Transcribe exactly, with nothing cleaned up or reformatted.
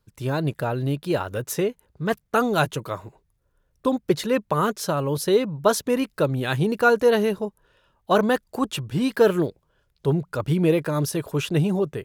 गलतियाँ निकालने की आदत से मैं तंग आ चुका हूँ। तुम पिछले पाँच सालों से बस मेरी कमियाँ ही निकालते रहे हो और मैं कुछ भी कर लूँ, तुम कभी मेरे काम से खुश नहीं होते।